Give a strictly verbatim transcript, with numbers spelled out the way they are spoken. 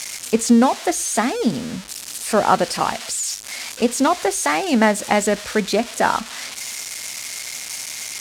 It's not the same for other types. It's not the same as, as a projector.